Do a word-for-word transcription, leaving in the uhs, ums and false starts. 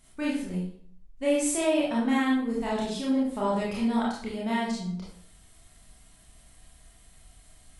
Briefly, they say a man without a human father cannot be imagined.